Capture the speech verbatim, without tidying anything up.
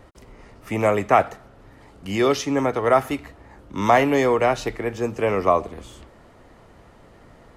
Finalitat: guió cinematogràfic Mai no hi haurà secrets entre nosaltres.